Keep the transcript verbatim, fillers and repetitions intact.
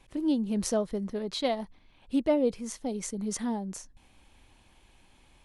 Flinging himself into a chair, he buried his face in his hands.